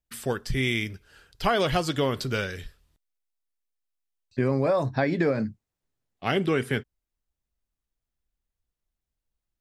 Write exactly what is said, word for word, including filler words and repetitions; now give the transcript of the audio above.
fourteen. Tyler, how's it going today? Doing well. How you doing? I'm doing fantastic.